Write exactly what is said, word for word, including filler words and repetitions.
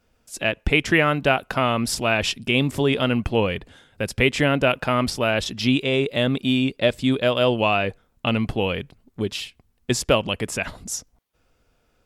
It's at patreon.com slash gamefully unemployed. That's patreon.com slash G-A-M-E-F-U-L-L-Y unemployed, which is spelled like it sounds.